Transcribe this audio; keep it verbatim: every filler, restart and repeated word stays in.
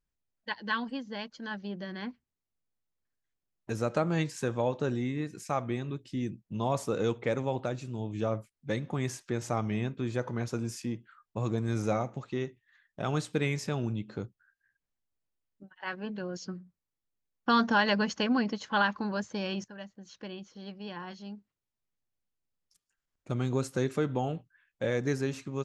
Dá, dá um reset na vida, né? Exatamente, você volta ali sabendo que, nossa, eu quero voltar de novo. Já vem com esse pensamento e já começa a se organizar, porque é uma experiência única. Maravilhoso. Pronto, olha, gostei muito de falar com você aí sobre essas experiências de viagem. Também gostei, foi bom. É, desejo que